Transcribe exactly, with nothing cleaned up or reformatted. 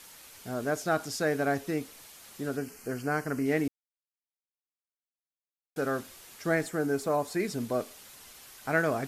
Uh, that's not to say that I think, you know, that there's not going to be any that are transferring this off season, but I don't know. I